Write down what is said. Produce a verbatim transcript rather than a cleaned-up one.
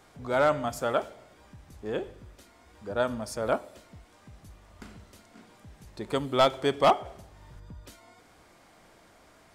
garam masala eh garam masala tekemu black pepper